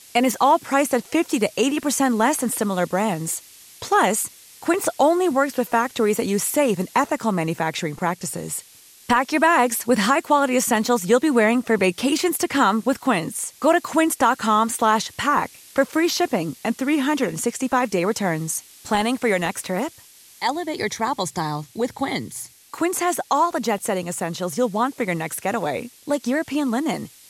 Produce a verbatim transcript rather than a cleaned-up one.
And is all priced at fifty to eighty percent less than similar brands. Plus, Quince only works with factories that use safe and ethical manufacturing practices. Pack your bags with high-quality essentials you'll be wearing for vacations to come with Quince. Go to quince.com slash pack for free shipping and three sixty-five day returns. Planning for your next trip? Elevate your travel style with Quince. Quince has all the jet-setting essentials you'll want for your next getaway, like European linen,